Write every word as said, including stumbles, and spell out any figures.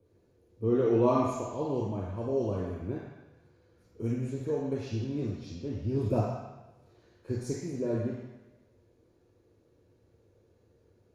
böyle olağanüstü anormal hava olaylarını önümüzdeki on beş yirmi yıl içinde yılda kırk sekiz ila